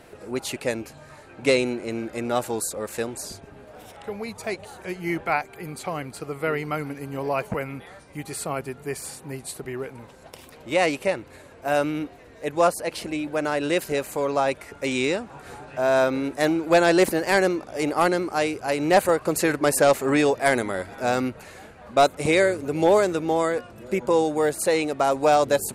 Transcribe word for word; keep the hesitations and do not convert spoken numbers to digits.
which you can gain in, in novels or films. Can we take you back in time to the very moment in your life when you decided this needs to be written? Yeah, you can. Um, it was actually when I lived here for like a year. Um, and when I lived in Arnhem, in Arnhem I, I never considered myself a real Arnhemmer. Um, but here, the more and the more people were saying about, well, that's the